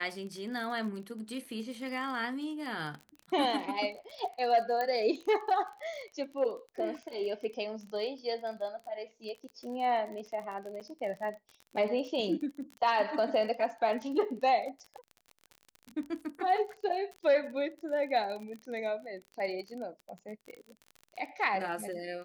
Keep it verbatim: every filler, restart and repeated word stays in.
Hoje em dia não, é muito difícil chegar lá, amiga. Eu adorei. Tipo, cansei. Eu fiquei uns dois dias andando, parecia que tinha me ferrado a noite inteira, sabe? Mas enfim, sabe? Quando você anda com as pernas abertas. Mas foi, foi muito legal, muito legal mesmo. Faria de novo, com certeza. É caro. Nossa, mas... eu,